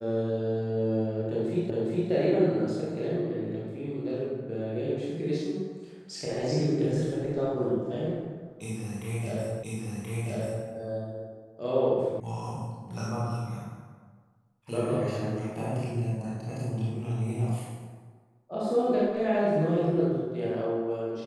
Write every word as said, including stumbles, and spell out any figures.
آآ كان في كان في تقريبًا أثناء الكلام يعني كان في مدرب جاي مش فاكر اسمه، بس كان عايز يجيب الجهاز الفني بتاعه كله فاهم؟ إيه ده غالي ده، إيه ده غالي ده! آآ آه ف واو! لأ مبلغ يعني. خلّي بالك مبلغ يعني مرتبات ال مرتبات المدربين قليلة أصلًا. أصل هو جاي عارف إن هو هيجيب لك بط يعني أو مش